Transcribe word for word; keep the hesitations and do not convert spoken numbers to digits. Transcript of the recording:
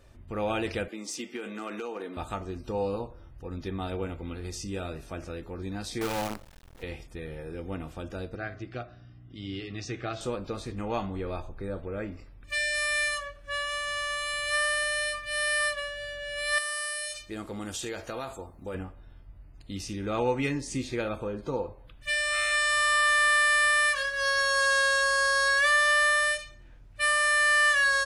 probable que al principio no logren bajar del todo por un tema de, bueno, como les decía, de falta de coordinación, este, de, bueno, falta de práctica, y en ese caso entonces no va muy abajo, queda por ahí. ¿Vieron cómo no llega hasta abajo? Bueno, y si lo hago bien, sí llega abajo del todo.